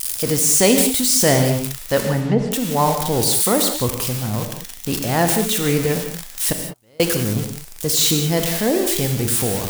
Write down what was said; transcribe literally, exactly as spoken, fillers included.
It is safe to say that when Mister Walpole's first book came out, the average reader felt vaguely that she had heard of him before.